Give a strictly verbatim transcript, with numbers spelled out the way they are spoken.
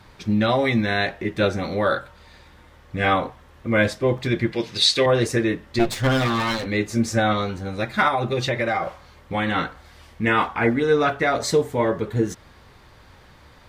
knowing that it doesn't work. Now, when I spoke to the people at the store, they said it did turn on, it made some sounds, and I was like, oh, I'll go check it out. Why not? Now, I really lucked out so far because